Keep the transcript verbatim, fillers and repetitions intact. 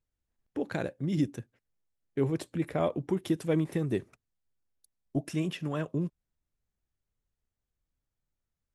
Pô, cara, me irrita. Eu vou te explicar o porquê, tu vai me entender. O cliente não é um